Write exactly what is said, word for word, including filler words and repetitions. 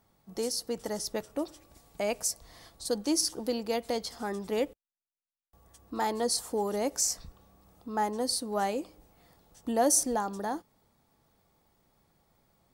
this with respect to x. So, this will get as one hundred minus four x minus y plus lambda